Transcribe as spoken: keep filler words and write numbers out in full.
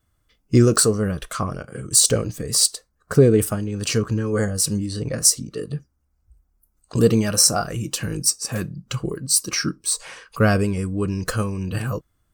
He looks over at Kana, who's stone-faced, clearly finding the joke nowhere as amusing as he did. Letting out a sigh, he turns his head towards the troops, grabbing a wooden cone to help